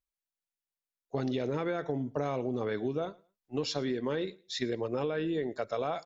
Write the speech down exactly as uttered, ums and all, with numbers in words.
Quan hi anava a comprar alguna beguda, no sabia mai si demanar-la-hi en català